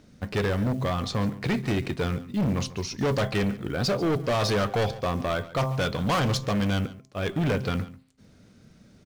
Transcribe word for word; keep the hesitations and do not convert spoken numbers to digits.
kirjan mukaan se on kritiikitön innostus jotakin yleensä uutta asiaa kohtaan tai katteeton mainostaminen tai yletön